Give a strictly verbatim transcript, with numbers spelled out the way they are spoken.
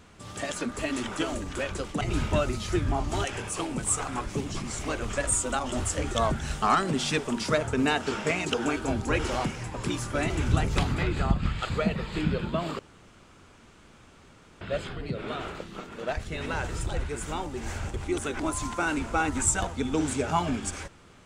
Passing pen and dome, wrapped up like anybody, treat my mic a tome inside my Gucci sweater vest that I won't take off. I earn the ship, I'm trapping out the band, I ain't gonna break off. A piece for any like I'm made off. I'd rather be alone. That's pretty alive, but I can't lie, this life gets lonely. It feels like once you finally find yourself, you lose your homies.